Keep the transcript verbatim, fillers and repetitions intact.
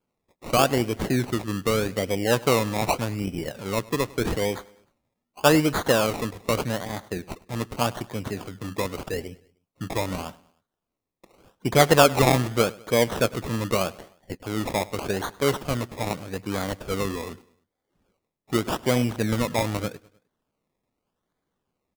Sadly, the truth has been buried by the local and national media, elected officials, Hollywood stars, and professional athletes, and the consequences have been devastating until now. We talked about John's book, twelve Seconds in the Dark, a police officer's first-time account of the Brianna Taylor Road, who explains the minute-by-minute